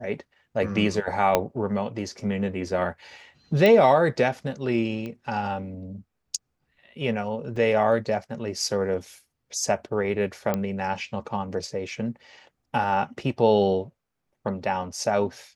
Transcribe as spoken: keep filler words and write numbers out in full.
right? Like mm. these are how remote these communities are. They are definitely, um, you know, they are definitely sort of separated from the national conversation. Uh, people from down south